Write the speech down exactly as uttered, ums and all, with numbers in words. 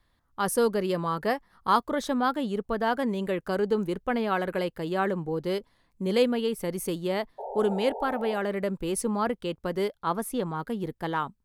அசௌகரியமாக, ஆக்ரோஷமாக இருப்பதாக நீங்கள் கருதும் விற்பனையாளர்களைக் கையாளும்போது, நிலைமையை சரிசெய்ய ஒரு மேற்பார்வையாளரிடம் பேசுமாறு கேட்பது அவசியமாக இருக்கலாம்.